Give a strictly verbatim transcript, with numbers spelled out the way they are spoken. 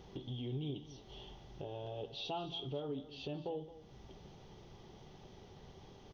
you need. Uh, sounds very simple,